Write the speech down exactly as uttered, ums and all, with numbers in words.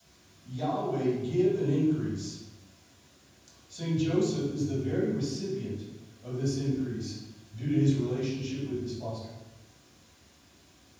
Yahweh, give and increase. Saint Joseph is the very recipient of this increase due to his relationship with his foster.